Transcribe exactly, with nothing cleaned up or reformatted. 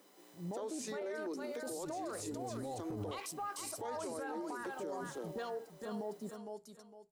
就是你們的果子漸漸增多，歸在你們的帳上。